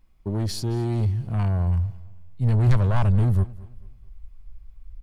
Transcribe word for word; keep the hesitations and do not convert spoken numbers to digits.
We see, uh, you know, we have a lot of new